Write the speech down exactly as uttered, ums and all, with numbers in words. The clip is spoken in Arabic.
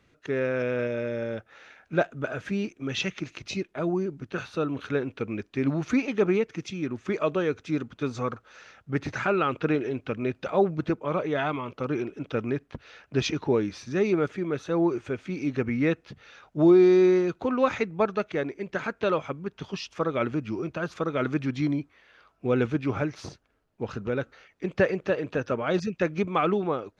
آه، لا بقى في مشاكل كتير قوي بتحصل من خلال الانترنت، وفي ايجابيات كتير وفي قضايا كتير بتظهر بتتحل عن طريق الانترنت او بتبقى رأي عام عن طريق الانترنت. ده شيء كويس، زي ما في مساوئ ففي ايجابيات. وكل واحد برضك يعني، انت حتى لو حبيت تخش تتفرج على فيديو، انت عايز تتفرج على فيديو ديني ولا فيديو هلس؟ واخد بالك؟ انت انت انت طب عايز انت تجيب معلومة